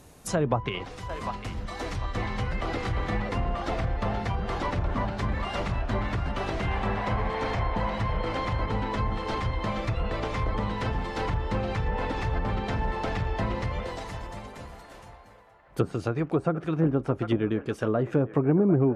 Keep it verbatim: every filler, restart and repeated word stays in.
Sari batin. Sari batin. तो साथियों को स्वागत करते हैं जनता फीजी रेडियो के लाइव प्रोग्राम में हूँ